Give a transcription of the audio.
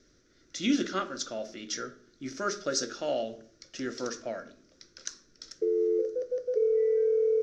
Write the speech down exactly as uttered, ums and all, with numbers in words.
To use a conference call feature, you first place a call to your first party.